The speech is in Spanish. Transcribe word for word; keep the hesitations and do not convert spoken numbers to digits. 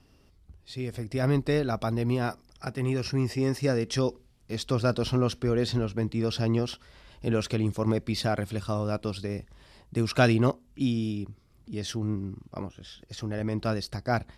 Sí, efectivamente, la pandemia ha tenido su incidencia. De hecho, estos datos son los peores en los veintidós años en los que el informe PISA ha reflejado datos de, de Euskadi, ¿no? Y, y es un, vamos, es, es un elemento a destacar.